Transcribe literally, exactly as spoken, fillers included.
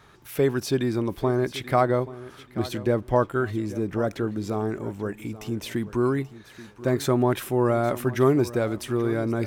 Favorite cities on the planet, Chicago. Mister Dev Parker, he's the director of design over at eighteenth Street Brewery. Thanks so much for uh, for joining us, Dev. It's really uh, nice